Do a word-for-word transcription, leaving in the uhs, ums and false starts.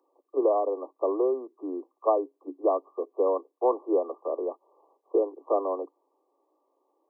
Yle Areenasta löytyy kaikki jaksot. Se on, on hieno sarja. Sen sanon, että